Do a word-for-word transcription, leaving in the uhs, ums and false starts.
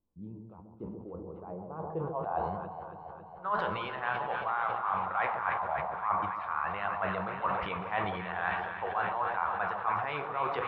ยิ่งกลับเจ็บปวดหัวใจมากขึ้นเท่านั้นนอกจากนี้นะฮะเขาบอกว่าความร้ายกาจของความอิจฉาเนี่ยมันยังไม่หมดเพียงแค่นี้นะฮะเพราะว่านอกจากมันจะทำให้เราเจ็บ